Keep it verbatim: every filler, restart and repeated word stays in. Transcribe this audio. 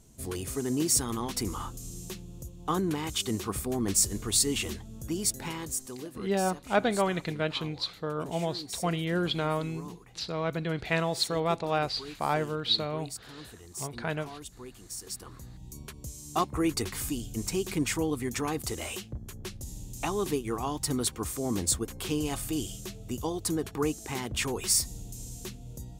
For the Nissan Altima. Unmatched in performance and precision, these pads deliver. Yeah, I've been going to conventions for almost twenty years now, and so I've been doing panels for about the last five or so. I'm kind of upgrade to C F I and take control of your drive today. Elevate your Altima's performance with K F I, the ultimate brake pad choice.